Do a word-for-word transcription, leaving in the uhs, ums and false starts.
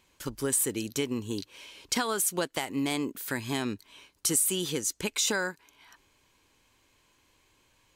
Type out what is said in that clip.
publicity, didn't he? Tell us what that meant for him to see his picture.